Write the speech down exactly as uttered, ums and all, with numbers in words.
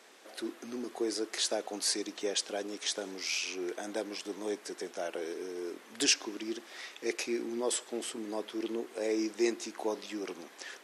numa coisa que está a acontecer e que é estranha e que estamos, andamos de noite a tentar uh, descobrir, é que o nosso consumo noturno é idêntico ao diurno.